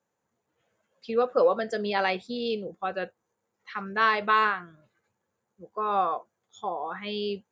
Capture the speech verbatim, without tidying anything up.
คิดว่าเผื่อว่ามันจะมีอะไรที่หนูพอจะทำได้บ้างหนูก็ขอให้